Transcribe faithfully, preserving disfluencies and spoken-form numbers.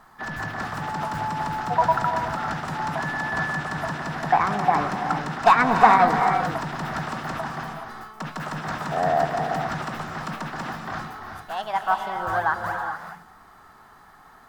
Scandal, scandal. Kayaknya kita crossing dulu lah.